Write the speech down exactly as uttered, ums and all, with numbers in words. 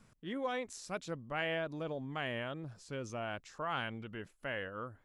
"You ain't such a bad little man," says I, trying to be fair.